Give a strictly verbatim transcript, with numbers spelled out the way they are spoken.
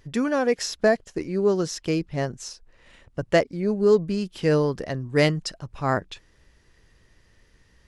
Do not expect that you will escape hence, but that you will be killed and rent apart.